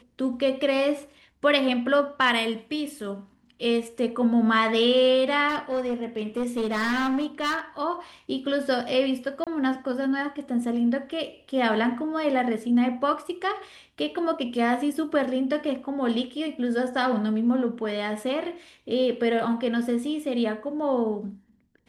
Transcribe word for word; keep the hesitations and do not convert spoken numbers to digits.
¿Tú qué crees, por ejemplo, para el piso? Este, como madera o de repente cerámica o incluso he visto como unas cosas nuevas que están saliendo que, que hablan como de la resina epóxica, que como que queda así súper lindo, que es como líquido, incluso hasta uno mismo lo puede hacer, eh, pero aunque no sé si sería como